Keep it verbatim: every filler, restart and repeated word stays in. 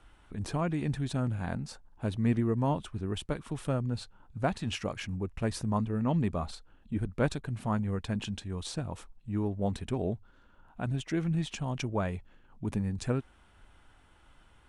entirely into his own hands, has merely remarked with a respectful firmness, "That instruction would place them under an omnibus. You had better confine your attention to yourself. You will want it all," and has driven his charge away with an intelligent